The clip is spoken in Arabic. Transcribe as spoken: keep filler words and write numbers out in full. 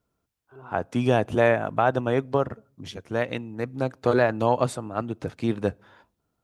هتيجي هتلاقي بعد ما يكبر مش هتلاقي ان ابنك طالع ان هو اصلا ما عنده التفكير ده.